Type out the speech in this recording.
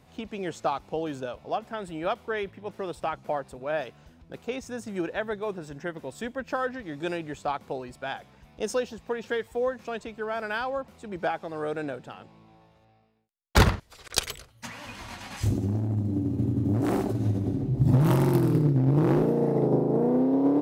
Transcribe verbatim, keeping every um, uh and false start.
keeping your stock pulleys though. A lot of times when you upgrade, people throw the stock parts away. In the case of this, if you would ever go with a centrifugal supercharger, you're gonna need your stock pulleys back. Installation is pretty straightforward. It should only take you around an hour, so you'll be back on the road in no time.